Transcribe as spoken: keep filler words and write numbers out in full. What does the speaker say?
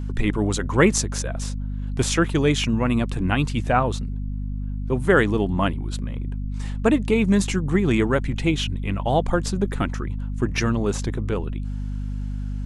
The paper was a great success, the circulation running up to ninety thousand, though very little money was made. But it gave Mister Greeley a reputation in all parts of the country for journalistic ability.